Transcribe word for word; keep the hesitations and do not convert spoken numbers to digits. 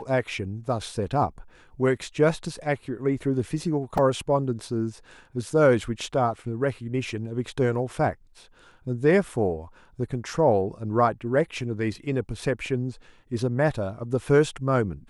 action thus set up works just as accurately through the physical correspondences as those which start from the recognition of external facts, and therefore the control and right direction of these inner perceptions is a matter of the first moment.